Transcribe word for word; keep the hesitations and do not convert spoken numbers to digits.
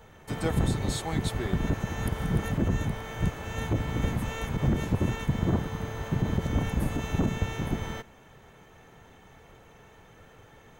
The difference in the swing speed.